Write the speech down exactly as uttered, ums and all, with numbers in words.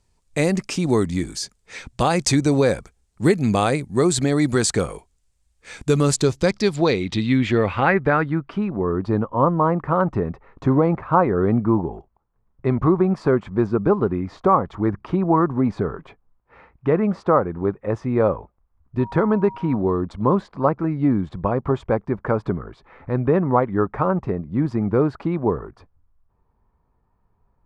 And keyword use. Buy to the Web. Written by Rosemary Briscoe. The most effective way to use your high-value keywords in online content to rank higher in Google. Improving search visibility starts with keyword research. Getting started with S E O. Determine the keywords most likely used by prospective customers, and then write your content using those keywords.